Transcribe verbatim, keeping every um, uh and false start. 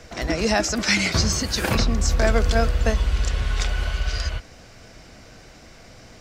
I know you have some financial situations forever broke, but